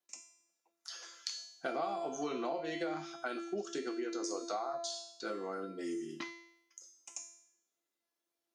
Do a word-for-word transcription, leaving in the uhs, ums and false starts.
Er war, obwohl Norweger, ein hochdekorierter Soldat der Royal Navy.